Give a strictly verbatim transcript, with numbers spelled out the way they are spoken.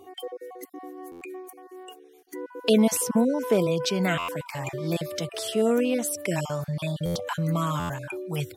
In a small village in Africa lived a curious girl named Amara with